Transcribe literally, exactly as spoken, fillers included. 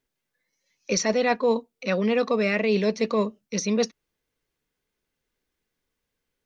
Esaterako, eguneroko beharrei lotzeko ezinbestekoa da egunero egiten den lan.